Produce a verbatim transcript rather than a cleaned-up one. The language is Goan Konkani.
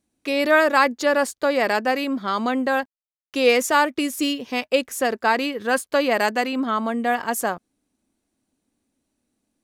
केरळ राज्य रस्तो येरादारी म्हामंडळ केएसआरटीसी हें एक सरकारी रस्तो येरादारी म्हामंडळ आसा.